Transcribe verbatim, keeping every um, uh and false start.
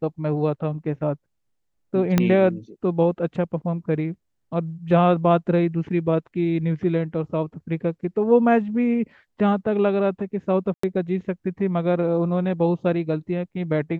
Cup में हुआ था उनके साथ। तो जी इंडिया जी जी। तो बहुत अच्छा परफॉर्म करी। और जहाँ बात रही दूसरी बात की न्यूजीलैंड और साउथ अफ्रीका की, तो वो मैच भी जहाँ तक लग रहा था कि साउथ अफ्रीका जीत सकती थी, मगर उन्होंने बहुत सारी गलतियां की बैटिंग